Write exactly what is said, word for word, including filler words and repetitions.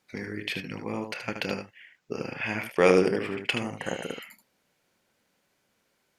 married to Noel Tata, the half-brother of Ratan Tata.